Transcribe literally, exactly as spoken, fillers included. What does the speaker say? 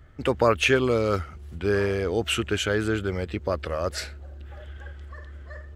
O parcelă de opt sute șaizeci de metri pătrați